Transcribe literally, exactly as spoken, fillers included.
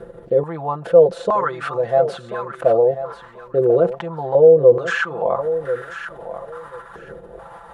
Everyone felt sorry for the handsome young fellow and left him alone on the shore.